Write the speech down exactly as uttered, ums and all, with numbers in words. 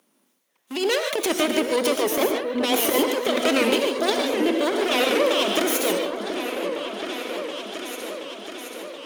వినాయక చతుర్థి పూజ కోసం మా సొంత తోట నుండి పూలు పూలు రావడం నా అదృష్టం.